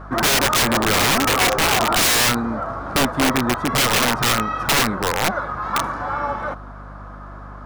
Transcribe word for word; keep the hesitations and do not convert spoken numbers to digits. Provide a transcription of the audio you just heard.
그런 뒤에도 이제 뒷판을 가는 상황이고요.